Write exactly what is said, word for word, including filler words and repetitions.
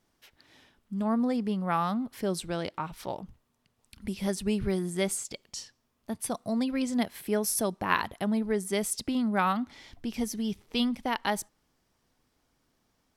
Normally being wrong feels really awful because we resist it. That's the only reason it feels so bad. And we resist being wrong because we think that us